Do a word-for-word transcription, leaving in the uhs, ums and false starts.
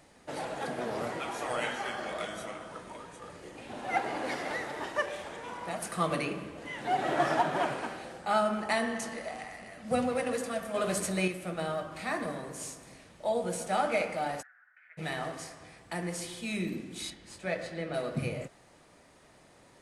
I'm sorry, I said, well, I just wanted to report, sorry. That's comedy. um, and when, we, when it was time for all of us to leave from our panels, all the Stargate guys came out, and this huge stretch limo appeared.